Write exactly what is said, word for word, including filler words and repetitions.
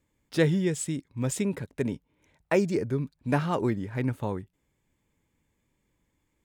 ꯆꯍꯤ ꯑꯁꯤ ꯃꯁꯤꯡ ꯈꯛꯇꯅꯤ, ꯑꯩꯗꯤ ꯑꯗꯨꯝ ꯅꯍꯥ ꯑꯣꯏꯔꯤ ꯍꯥꯏꯅ ꯐꯥꯎꯏ꯫